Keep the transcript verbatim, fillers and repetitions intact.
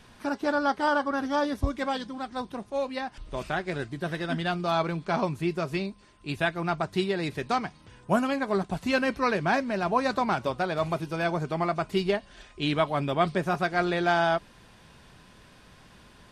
Que la quieran la cara con el gallo, soy que vaya, tengo una claustrofobia. Total, que el Tita se queda mirando, abre un cajoncito así y saca una pastilla y le dice, tome. Bueno, venga, con las pastillas no hay problema, ¿eh? Me la voy a tomar. Total, le da un vasito de agua, se toma la pastilla y va cuando va a empezar a sacarle la...